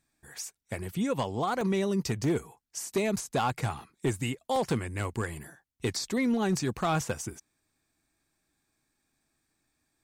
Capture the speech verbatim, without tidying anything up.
And if you have a lot of mailing to do, Stamps dot com is the ultimate no-brainer. It streamlines your processes.